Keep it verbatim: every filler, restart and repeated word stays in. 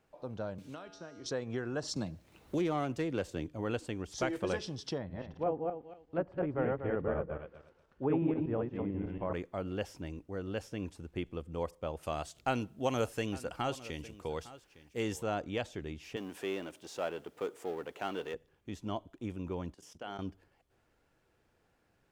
them down. Now tonight you're saying you're listening. We are indeed listening, and we're listening respectfully. So your position's changed? Well, well, well let's be very clear about that. We, we the Ulster Unionist Party, are listening. We're listening to the people of North Belfast. And one of the things and that has changed, of course, is that yesterday Sinn Féin have decided to put forward a candidate who's not even going to stand